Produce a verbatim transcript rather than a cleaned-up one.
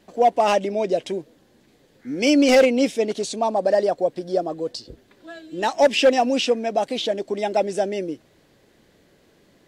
Kuwapa ahadi moja tu. Mimi heri nife nikisimama badala ya kuwapigia magoti. Na option ya mwisho mmebakisha ni kuniangamiza mimi.